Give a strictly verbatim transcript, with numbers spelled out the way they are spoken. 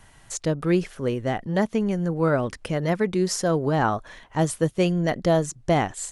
briefly that nothing in the world can ever do so well as the thing that does best.